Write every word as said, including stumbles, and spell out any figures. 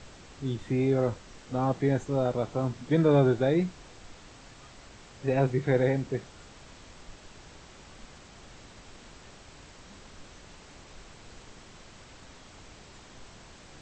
Y sí, bro. No, tienes toda la razón. Viéndolo desde ahí, ya es diferente.